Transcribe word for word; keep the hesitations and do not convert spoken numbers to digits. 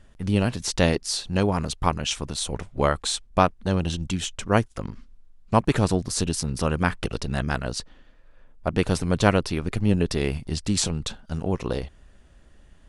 In the United States, no one is punished for this sort of works, but no one is induced to write them. Not because all the citizens are immaculate in their manners, but because the majority of the community is decent and orderly.